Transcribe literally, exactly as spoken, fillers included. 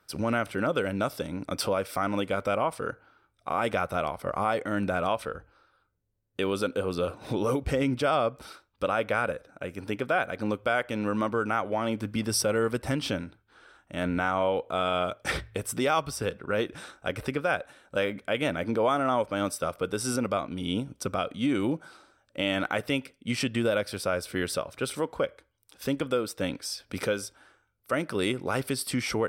one after another and nothing until I finally got that offer. I got that offer. I earned that offer. It was a, it was a low paying job, but I got it. I can think of that. I can look back and remember not wanting to be the center of attention. And now uh, it's the opposite, right? I can think of that. Like, again, I can go on and on with my own stuff, but this isn't about me. It's about you. And I think you should do that exercise for yourself. Just real quick. Think of those things because, frankly, life is too short